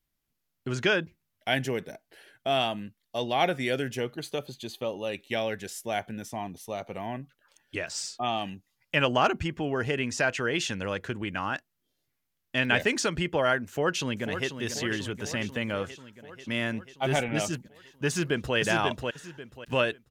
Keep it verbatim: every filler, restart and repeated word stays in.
It was good. I enjoyed that. Um, a lot of the other Joker stuff has just felt like y'all are just slapping this on to slap it on. Yes. Um, and a lot of people were hitting saturation. They're like, could we not? And yeah. I think some people are unfortunately going to hit this series with the same thing of, man, this, this is this has been played out. But